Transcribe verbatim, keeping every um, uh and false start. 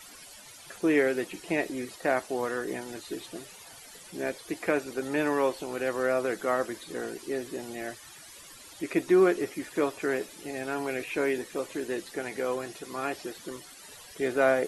clear that you can't use tap water in the system. And that's because of the minerals and whatever other garbage there is in there. You could do it if you filter it, and I'm going to show you the filter that's going to go into my system, because I